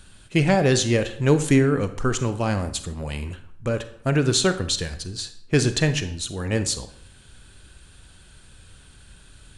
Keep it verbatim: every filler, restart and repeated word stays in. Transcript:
He had as yet no fear of personal violence from Wayne, but under the circumstances, his attentions were an insult.